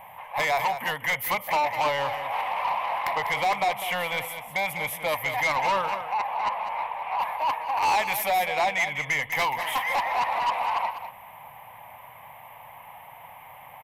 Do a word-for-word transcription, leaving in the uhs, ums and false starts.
Hey, I hope you're a good football player, because I'm not sure this business stuff is going to work. I decided I needed to be a coach.